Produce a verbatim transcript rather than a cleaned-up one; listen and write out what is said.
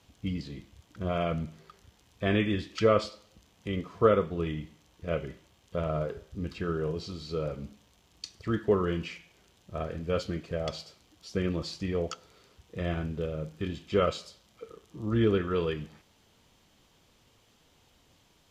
easy. Um, and it is just incredibly heavy uh, material. This is um, three quarter inch uh, investment cast stainless steel, and uh, it is just really, really